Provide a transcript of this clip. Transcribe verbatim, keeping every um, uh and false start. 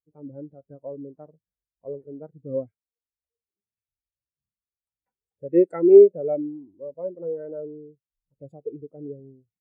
tambahan ada komentar kolom komentar di bawah. Jadi kami dalam apa penanganan ada satu indukan yang